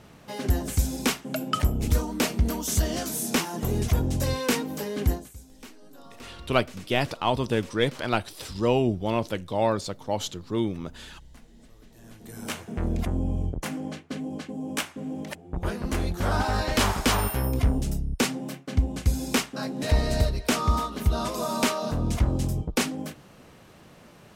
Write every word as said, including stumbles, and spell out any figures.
To like get out of their grip and like throw one of the guards across the room. When we cry, magnetic on the floor.